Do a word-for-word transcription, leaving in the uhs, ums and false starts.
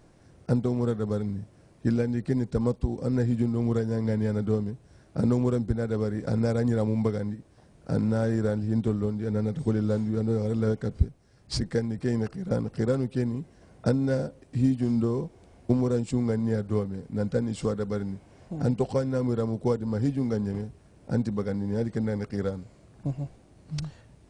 anto mura dabarni illandi kenni tamattu anna hijundo mura nyangani ana domi anno mura pina dabari anna ranyira mumbagandi anna iran hintollondi anna takolilandi ando ngala kappe sikandi kayna qiran qiranu keni anna hijundo umuran shungani adome nantani shwa dabarni hmm. anto qanna mura mukwadi ma hijunganyeme anti bagandi ni ali kenna qiran hmm.